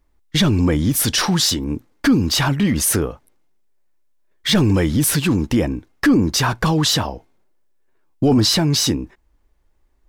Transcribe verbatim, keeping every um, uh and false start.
让每一次出行更加绿色，让每一次用电更加高效。我们相信